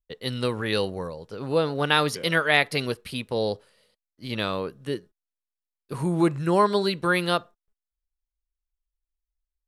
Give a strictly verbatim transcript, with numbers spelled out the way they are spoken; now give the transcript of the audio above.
in the real world. When when I was yeah. interacting with people, you know, the who would normally bring up